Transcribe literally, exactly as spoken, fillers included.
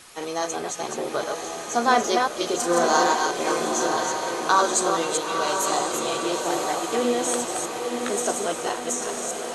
I mean, that's understandable, but sometimes it, it gets really loud out there, and so I was just wondering if you guys had any idea if I might be doing this, and stuff like that.